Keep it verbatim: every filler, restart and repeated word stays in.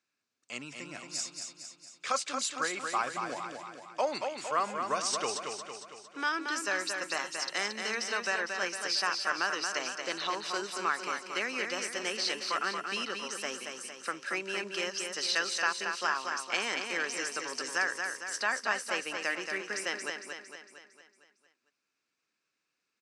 Anything else? Custom Spray five in one. Only from Rust-Oleum. Mom deserves the best, and there's no better place to shop for Mother's Day than Whole Foods Market. They're your destination for unbeatable savings. From premium gifts to show-stopping flowers and irresistible desserts. Start by saving thirty-three percent with